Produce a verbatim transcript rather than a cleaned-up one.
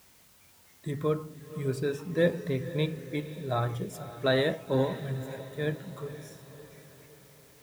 Depot uses the technique with large supplier or manufactured goods.